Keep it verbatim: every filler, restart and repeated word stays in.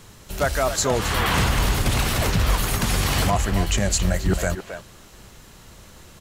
Back up, soldier. I'm offering you a chance to make your family.